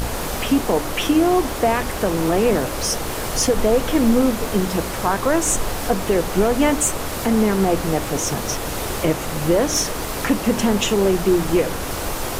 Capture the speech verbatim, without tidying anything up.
people peel back the layers so they can move into progress of their brilliance and their magnificence. If this could potentially be you,